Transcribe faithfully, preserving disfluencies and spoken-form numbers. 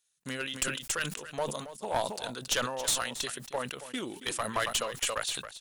merely to the trend of modern thought and the general scientific point of view, if I might so express it.